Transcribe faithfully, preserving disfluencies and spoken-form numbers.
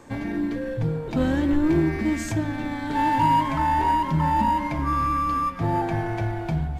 penuh kesan.